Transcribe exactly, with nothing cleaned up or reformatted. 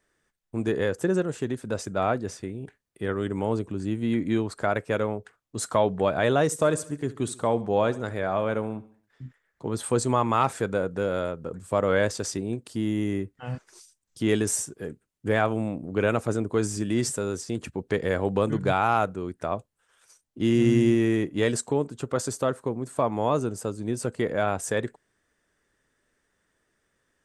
Um de- é, os três eram o xerife da cidade, assim, eram irmãos, inclusive, e, e os caras que eram os cowboys. Aí lá a história explica que os cowboys, na real, eram como se fosse uma máfia da, da- da- do faroeste, assim, que, É. que eles eh, ganhavam grana fazendo coisas ilícitas, assim, tipo, pe- eh, roubando Uhum. gado e tal. Hum. E, e aí eles contam, tipo, essa história ficou muito famosa nos Estados Unidos, só que a série